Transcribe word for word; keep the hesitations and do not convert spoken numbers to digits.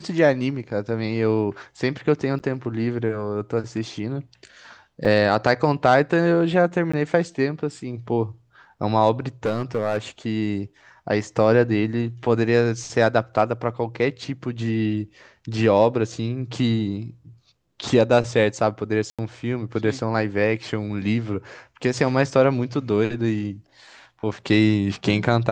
de anime, cara, também. Eu, sempre que eu tenho tempo livre, eu, eu tô assistindo. É, Attack on Titan eu já terminei faz tempo, assim, pô. É uma obra e tanto. Eu acho que a história dele poderia ser adaptada pra qualquer tipo de, de obra, assim, que, que ia dar certo, sabe? Poderia ser um filme, poderia Sim. ser um live action, um livro. Porque, assim, é uma história muito doida e, pô, fiquei, fiquei encantado.